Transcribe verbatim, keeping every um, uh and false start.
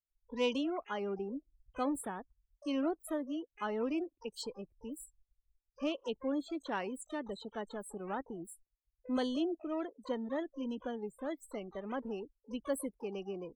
Radio iodine कंसात किरणोत्सर्गी iodine एकशे एकतीस हे एकोणीसशे चाळीसच्या दशकाच्या सुरुवातीस मल्लिन्क्रोड जनरल क्लिनिकल रिसर्च सेंटरमध्ये विकसित केले गेले.